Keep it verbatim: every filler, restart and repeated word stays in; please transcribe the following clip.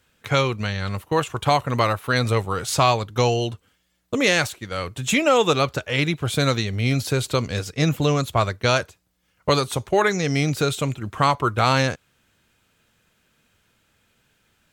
Code Man. Of course, we're talking about our friends over at Solid Gold. Let me ask you though, did you know that up to eighty percent of the immune system is influenced by the gut, or that supporting the immune system through proper diet